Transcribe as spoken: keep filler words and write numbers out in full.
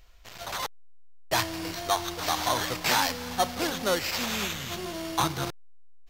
That is not the house of crime. A prisoner seized on the